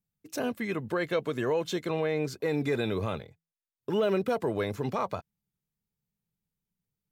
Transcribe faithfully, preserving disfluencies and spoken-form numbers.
Time for you to break up with your old chicken wings and get a new honey. Lemon pepper wing from Popeye.